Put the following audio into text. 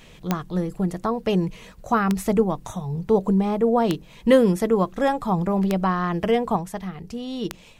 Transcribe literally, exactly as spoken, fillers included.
หลักเลยควรจะต้องเป็นความสะดวกของตัวคุณแม่ด้วยหนึ่งสะดวกเรื่องของโรงพยาบาลเรื่องของสถานที่